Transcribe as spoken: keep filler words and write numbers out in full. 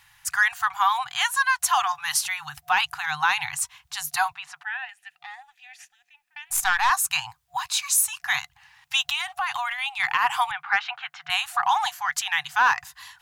Screen from home isn't a total mystery with Byte Clear aligners. Just don't be surprised if all of your sleuthing friends start asking, what's your secret? Begin by ordering your at-home impression kit today for only fourteen ninety-five.